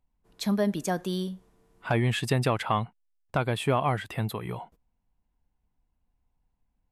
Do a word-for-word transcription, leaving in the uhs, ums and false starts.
成本比较低，海运时间较长，大概需要二十天左右。